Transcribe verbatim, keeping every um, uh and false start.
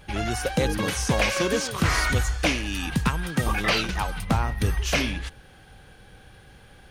Well, it's the Xmas song. So this Christmas Eve, I'm gonna lay out by the tree.